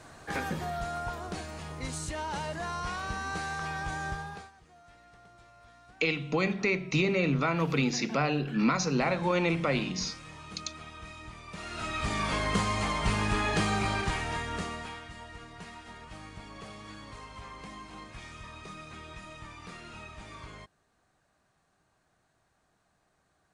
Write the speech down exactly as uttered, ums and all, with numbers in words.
El puente tiene el vano principal más largo en el país.